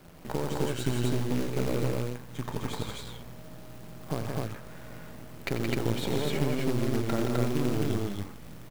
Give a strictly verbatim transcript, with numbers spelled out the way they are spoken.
Costas, preciso de costas. Olha, olha. Quer que eu goste de carregar no